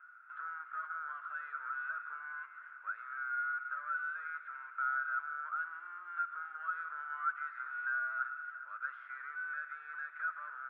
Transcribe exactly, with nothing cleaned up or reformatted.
فهو خير لكم وإن توليتم فاعلموا أنكم غير معجز الله وبشر الذين كفروا